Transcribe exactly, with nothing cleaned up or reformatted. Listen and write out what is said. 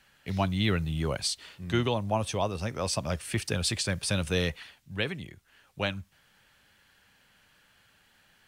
in one year in the U S. Mm. Google and one or two others, I think that was something like fifteen or sixteen percent of their revenue when